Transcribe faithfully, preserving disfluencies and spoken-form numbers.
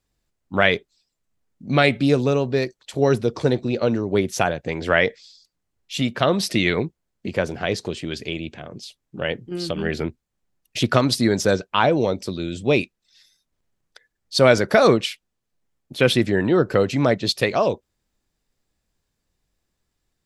right, might be a little bit towards the clinically underweight side of things, right? She comes to you because in high school, she was eighty pounds, right? Mm-hmm. For some reason. She comes to you and says, I want to lose weight. So as a coach, especially if you're a newer coach, you might just take, oh,